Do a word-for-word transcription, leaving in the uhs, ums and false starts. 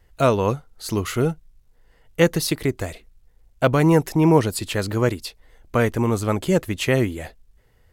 Алло, слушаю. Это секретарь. Абонент не может сейчас говорить, поэтому на звонки отвечаю я.